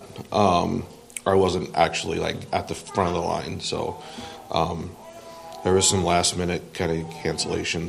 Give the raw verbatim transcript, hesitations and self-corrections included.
um, or I wasn't actually like at the front of the line. So um, there was some last minute kind of cancellations